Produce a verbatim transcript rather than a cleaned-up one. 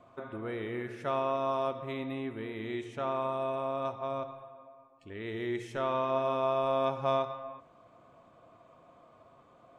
द्वेषाभिनिवेशाः क्लेशाः